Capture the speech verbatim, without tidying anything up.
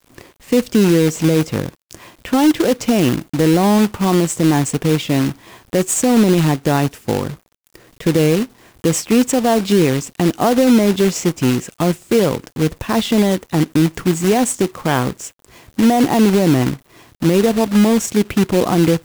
fifty years later, trying to attain the long-promised emancipation that so many had died for. Today, the streets of Algiers and other major cities are filled with passionate and enthusiastic crowds, men and women, made up of mostly people under